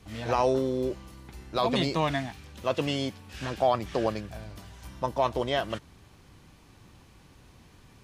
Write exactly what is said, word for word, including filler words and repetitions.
เราเราจะมีตัวนึงอ่ะเราจะมีมังกรอีกตัวหนึ่งมังกรตัวเนี้ยมัน